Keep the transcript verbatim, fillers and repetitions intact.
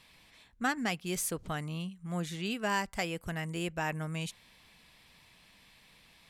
من مگی سوپانی، مجری و تهیه کننده برنامه